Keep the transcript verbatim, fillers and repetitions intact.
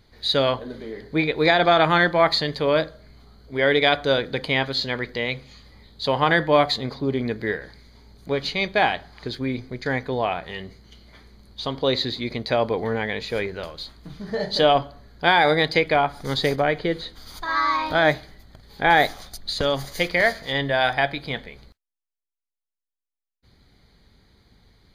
So and the beer. we we got about a hundred bucks into it. We already got the the canvas and everything. So a hundred bucks including the beer, which ain't bad because we we drank a lot, and some places you can tell, but we're not going to show you those. So all right, we're going to take off. You want to say bye, kids? Bye. Bye. All right. So take care and uh, happy camping.